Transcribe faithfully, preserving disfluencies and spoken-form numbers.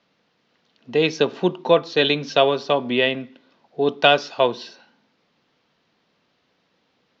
there is a food court selling Soursop behind Otha's house